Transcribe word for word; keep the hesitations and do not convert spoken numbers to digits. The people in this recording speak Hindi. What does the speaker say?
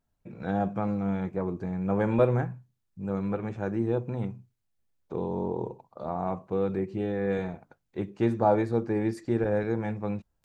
अपन अ, क्या बोलते हैं, नवंबर में, नवंबर में शादी है अपनी। तो आप देखिए, इक्कीस बाईस और तेईस की रहेगा मेन फंक्शन।